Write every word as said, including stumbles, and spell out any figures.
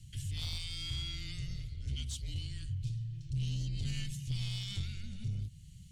Five minutes more, only five.